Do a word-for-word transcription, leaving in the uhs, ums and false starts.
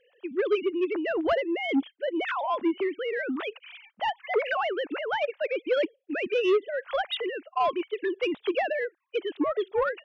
I really didn't even know what it meant, but now, all these years later, I'm like, that's kind of how I live my life. Like, I feel like my days are a collection of all these different things together. It's a smorgasbord.